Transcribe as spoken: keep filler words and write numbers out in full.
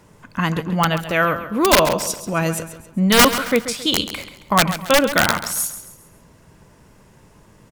And one of their rules was no critique on photographs.